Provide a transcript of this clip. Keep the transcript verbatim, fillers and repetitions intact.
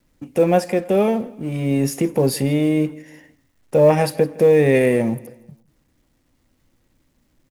Todo más que todo, y es tipo, sí, todo ese aspecto de